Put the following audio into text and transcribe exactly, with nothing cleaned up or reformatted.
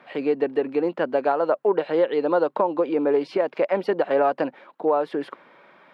xigay dardargelinta dagaalada u dhaxeeya ciidamada Congo iyo Maleeshiyaadka M saddex iyo labaatan kuwaas oo